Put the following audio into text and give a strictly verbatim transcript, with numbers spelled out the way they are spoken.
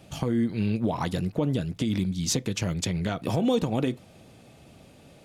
退伍華人軍人紀念儀式嘅詳情㗎，可唔可以同我哋